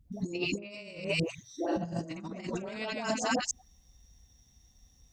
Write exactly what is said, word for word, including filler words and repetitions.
Así que eh, lo tenemos dentro de las casas.